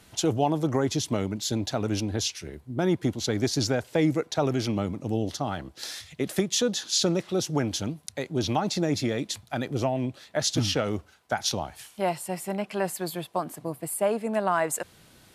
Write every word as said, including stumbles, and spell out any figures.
of one of the greatest moments in television history. Many people say this is their favourite television moment of all time. It featured Sir Nicholas Winton. It was nineteen eighty-eight, and it was on Esther's mm. show, That's Life. Yes, so Sir Nicholas was responsible for saving the lives of